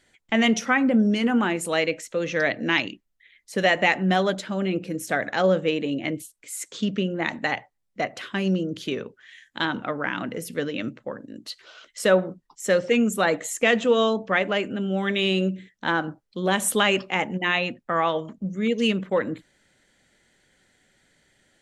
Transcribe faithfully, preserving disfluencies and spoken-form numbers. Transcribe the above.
And then trying to minimize light exposure at night so that that melatonin can start elevating, and keeping that, that, that timing cue um, around is really important. So, so things like schedule, bright light in the morning, um, less light at night are all really important